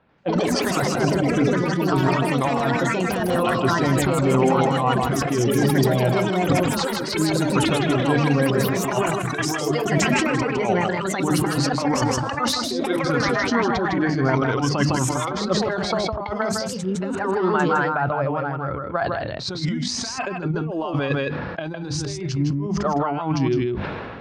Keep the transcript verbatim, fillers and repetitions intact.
And this is at the same time they're working on it was like my mind, by the way, when I wrote Reddit. So you sat in the middle of it, and then the stage moved around you.